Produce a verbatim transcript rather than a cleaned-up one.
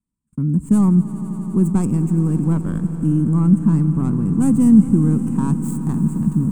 from the film was by Andrew Lloyd Webber, the longtime Broadway legend who wrote Cats and Phantom of